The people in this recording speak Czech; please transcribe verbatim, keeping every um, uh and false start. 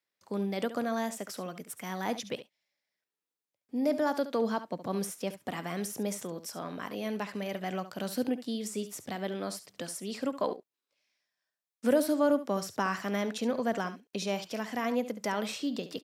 nedokonalé sexuologické léčby. Nebyla to touha po pomstě v pravém smyslu, co Marianne Bachmeier vedlo k rozhodnutí vzít spravedlnost do svých rukou. V rozhovoru po spáchaném činu uvedla, že chtěla chránit další děti,